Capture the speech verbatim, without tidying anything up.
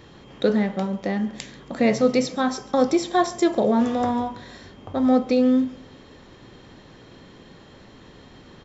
don't have ah then okay so this part oh this part still got one more one more thing